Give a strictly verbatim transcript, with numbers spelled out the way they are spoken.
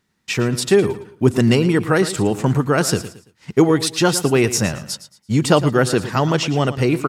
Insurance too, with the Name Your Price tool from Progressive. It works just the way it sounds. You tell Progressive how much you want to pay for